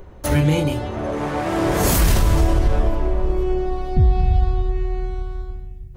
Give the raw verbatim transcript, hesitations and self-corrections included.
remaining.